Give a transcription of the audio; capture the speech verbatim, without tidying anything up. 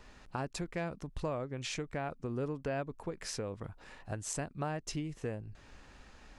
I took out the plug and shook out the little dab of quicksilver and set my teeth in.